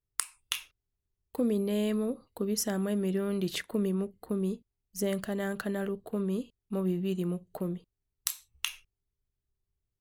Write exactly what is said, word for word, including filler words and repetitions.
kkumi n'emu kubisaamu emirundi kikumi mu kkumi zenkanankana lukumi mu bibiri mu kkumi.